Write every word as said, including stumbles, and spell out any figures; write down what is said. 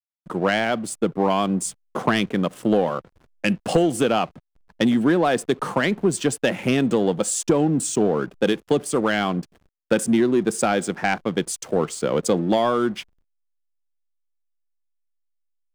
grabs the bronze crank in the floor and pulls it up. And you realize the crank was just the handle of a stone sword that it flips around that's nearly the size of half of its torso. It's a large